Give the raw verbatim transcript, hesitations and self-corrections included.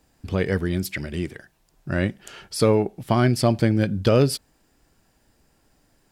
play every instrument either, right? So find something that does